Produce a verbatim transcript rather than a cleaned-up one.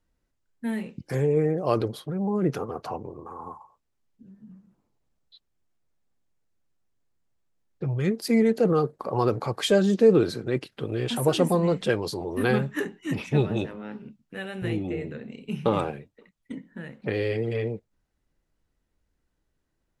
はい。ええあ、でもそれもありだな、多分な。うん、でも、めんつゆ入れたらなんか、まあでも隠し味程度ですよね、きっとね。シあ、そうャバシャバになっちですね。ゃいますもんね。シャバシャバにならない程うん。度に。 はい。はい。ええ